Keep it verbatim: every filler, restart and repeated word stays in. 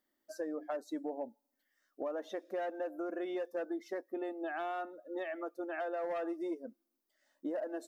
سيحاسبهم. ولا شك أن الذرية بشكل عام نعمة على والديهم، يأنس